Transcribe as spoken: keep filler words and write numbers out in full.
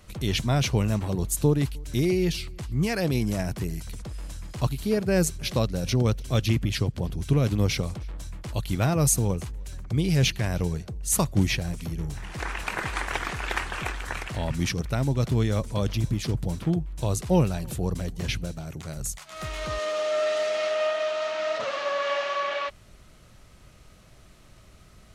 és máshol nem hallott sztorik, és nyereményjáték. Aki kérdez, Stadler Zsolt, a gé pé shop pont hu tulajdonosa. Aki válaszol, Méhes Károly, szakújságíró. A műsor támogatója a gé pé shop pont hu, az online Form egyes webáruház.